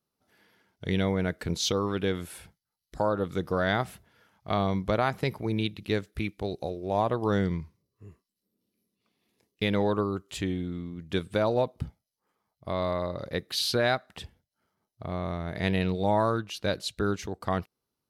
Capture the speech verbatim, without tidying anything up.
you know, in a conservative part of the graph. Um, but I think we need to give people a lot of room in order to develop, uh, accept, uh, and enlarge that spiritual consciousness.